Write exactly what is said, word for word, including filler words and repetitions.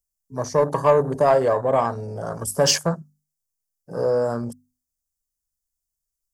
مشروع التخرج بتاعي عبارة عن مستشفى.